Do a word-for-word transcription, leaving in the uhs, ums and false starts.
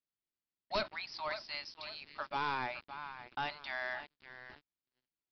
What resources do you provide under